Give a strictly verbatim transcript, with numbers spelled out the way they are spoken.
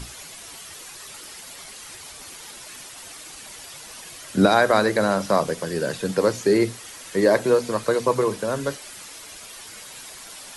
لا عيب عليك، انا هساعدك ما تقلقش انت، بس ايه، هي اكل بس محتاجه صبر واهتمام بس.